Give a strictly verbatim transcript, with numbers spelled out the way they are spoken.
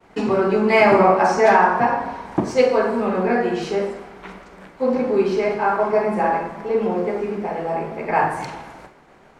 Di un euro a serata, se qualcuno lo gradisce, contribuisce a organizzare le molte attività della rete. Grazie.